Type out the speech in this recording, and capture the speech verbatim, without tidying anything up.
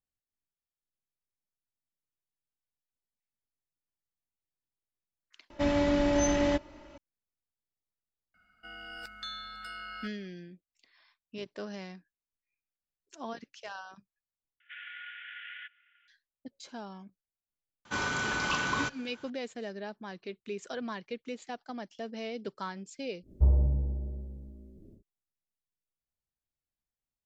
हम्म। ये तो है। और क्या? अच्छा। हम्म, मेरे को भी ऐसा लग रहा है। आप मार्केट प्लेस, और मार्केट प्लेस से आपका मतलब है दुकान से?